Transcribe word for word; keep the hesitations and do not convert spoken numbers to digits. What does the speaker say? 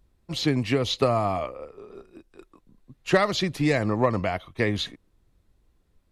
Thompson just uh, Travis Etienne, a running back. Okay, he's